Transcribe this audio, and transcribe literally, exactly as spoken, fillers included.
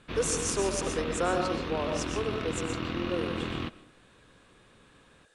This source of anxiety was, for the present, removed.